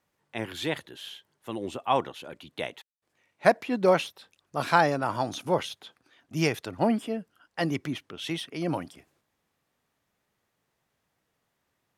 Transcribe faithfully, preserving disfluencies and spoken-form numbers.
en gezegdes van onze ouders uit die tijd. Heb je dorst, dan ga je naar Hans Worst. Die heeft een hondje en die piest precies in je mondje.